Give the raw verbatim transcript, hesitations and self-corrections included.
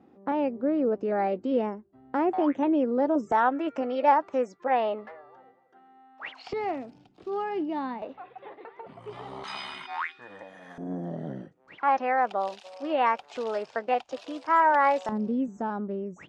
I agree with your idea. I think any little zombie can eat up his brain. Sure, poor guy. How terrible. We actually forget to keep our eyes on these zombies.